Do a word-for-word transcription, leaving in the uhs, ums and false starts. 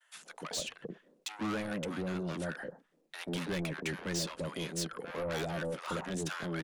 The question, do I or do I not love her? And again, I characterize myself no answer, or rather, for the hundredth time I